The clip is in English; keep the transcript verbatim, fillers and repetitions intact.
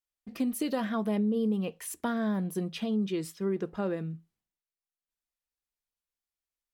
Consider how their meaning expands and changes through the poem.